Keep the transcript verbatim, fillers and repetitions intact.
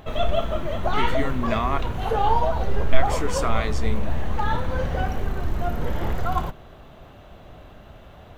if you're not exercising